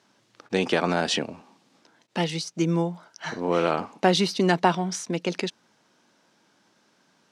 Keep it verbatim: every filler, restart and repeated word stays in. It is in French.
d'incarnation. Pas juste des mots. Voilà. Pas juste une apparence, mais quelque chose.